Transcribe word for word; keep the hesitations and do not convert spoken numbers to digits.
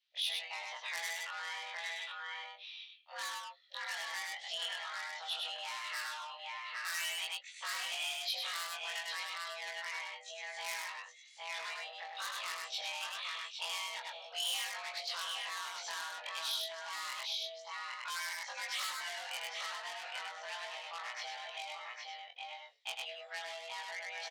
sure you guys have heard on, heard on, well, not really heard, but seen on social media how I'm excited to have one of my dear friends, Sarah, Sarah, join for the podcast today, and we are going to talk about some issues that are some are taboo and taboo and really informative, and if you really never